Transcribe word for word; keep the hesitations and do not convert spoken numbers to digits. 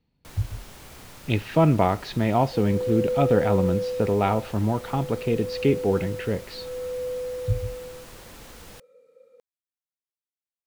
A fun box may also include other elements that allow for more complicated skateboarding tricks.